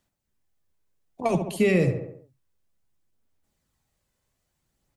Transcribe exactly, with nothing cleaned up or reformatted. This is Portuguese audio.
Qual que é?